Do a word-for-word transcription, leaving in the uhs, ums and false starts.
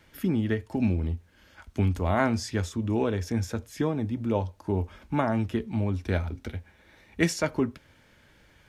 finire comuni. Appunto ansia, sudore, sensazione di blocco, ma anche molte altre. Essa colpisce